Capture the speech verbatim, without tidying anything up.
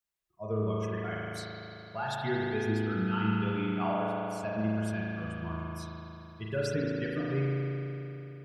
Other luxury items. Last year, the business earned nine billion dollars with seventy percent gross margins. It does things differently